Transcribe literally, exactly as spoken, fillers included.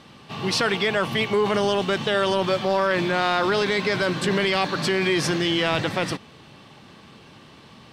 We started getting our feet moving a little bit there, a little bit more, and uh, really didn't give them too many opportunities in the uh, defensive.